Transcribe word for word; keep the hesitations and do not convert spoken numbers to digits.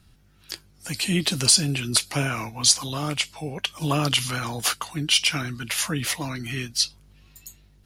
The key to this engine's power was the large-port, large-valve, quench-chambered, free-flowing heads.